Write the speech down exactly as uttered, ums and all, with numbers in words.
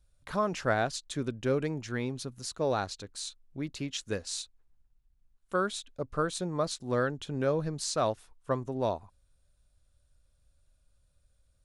Contrast to the doting dreams of the scholastics, we teach this. First, a person must learn to know himself from the law.